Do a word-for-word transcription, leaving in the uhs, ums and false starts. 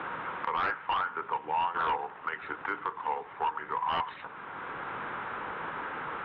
but I find that the long arrow makes it difficult for me to option.